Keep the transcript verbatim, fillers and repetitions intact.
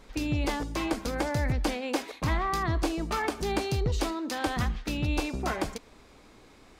Happy, happy birthday, happy birthday, Nashonda, happy birthday.